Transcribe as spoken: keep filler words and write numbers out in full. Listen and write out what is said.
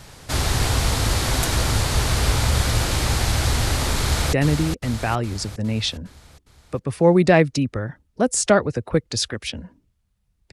Identity and values of the nation. But before we dive deeper, let's start with a quick description.